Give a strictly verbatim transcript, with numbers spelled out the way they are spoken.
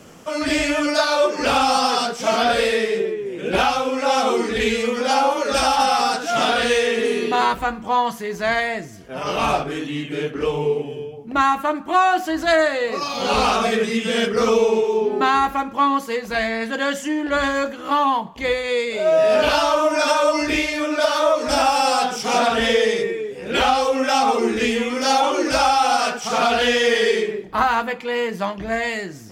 Ma femme prend ses aises. Ma femme prend ses aises. Ma femme prend ses aises dessus le grand quai. Avec les Anglaises.